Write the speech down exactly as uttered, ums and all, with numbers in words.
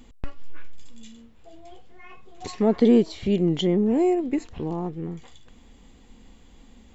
смотреть фильм джейн эйр бесплатно